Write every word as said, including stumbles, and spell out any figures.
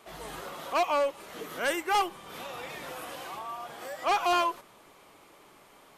Uh-oh. There you go. Uh-oh.